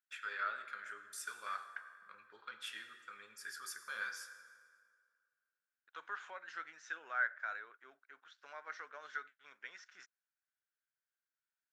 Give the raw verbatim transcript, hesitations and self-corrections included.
Royale, que é um jogo de celular. É um pouco antigo também, não sei se você conhece. Eu tô por fora de joguinho de celular, cara. Eu, eu, eu costumava jogar uns joguinhos bem esquisitos.